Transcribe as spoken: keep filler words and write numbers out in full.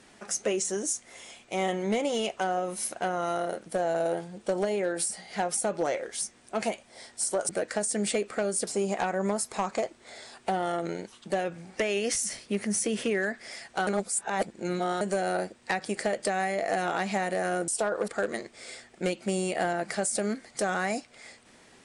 spaces, and many of uh, the the layers have sublayers. Okay, so let's the Custom Shape Pros to the outermost pocket. Um, the base, you can see here, um, the AccuCut die, uh, I had a start with department make me a custom die.